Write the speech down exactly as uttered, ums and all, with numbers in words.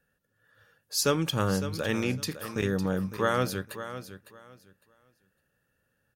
Sometimes I need to clear my browser.